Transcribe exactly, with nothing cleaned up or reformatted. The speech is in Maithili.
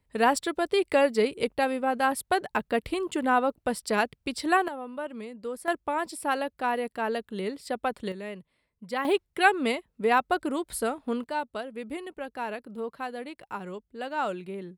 राष्ट्रपति करजई एकटा विवादास्पद आ कठिन चुनावक पश्चात पछिला नवम्बरमे दोसर पाँच सालक कार्यकालक लेल शपथ लेलनि, जाहिक क्रममे व्यापक रूपसँ हुनका पर विभिन्न प्रकारक धोखाधड़ीक आरोप लगाओल गेल।